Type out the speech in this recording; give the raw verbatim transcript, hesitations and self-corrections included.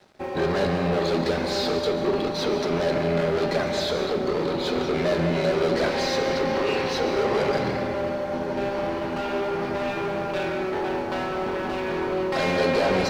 The men never gas or the bullets, or the men never gas or the bullets, or the men never gas or the bullets of the women. And the guns